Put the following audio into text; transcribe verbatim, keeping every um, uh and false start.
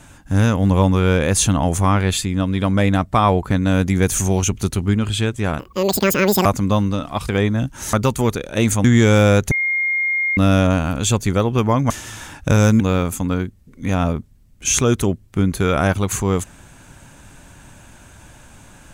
Uh, onder andere Edson Alvarez, die nam die dan mee naar P A O K en uh, die werd vervolgens op de tribune gezet. Ja, laat hem dan uh, achtereen. Maar dat wordt een van... Nu uh, uh, zat hij wel op de bank. Maar uh, uh, van de ja, sleutelpunten eigenlijk voor...